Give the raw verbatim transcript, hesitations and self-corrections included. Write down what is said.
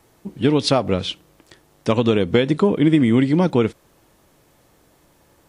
Γιώργο Τσάμπρας. Το αρχοντορεμπέτικο είναι δημιούργημα κορυφ...